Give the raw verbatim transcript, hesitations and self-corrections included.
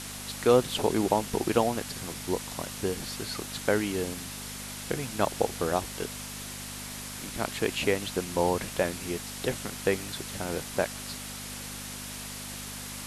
It's good, it's what we want, but we don't want it to kind of look like this. This looks very, um, very not what we're after. You can actually change the mode down here to different things which kind of affect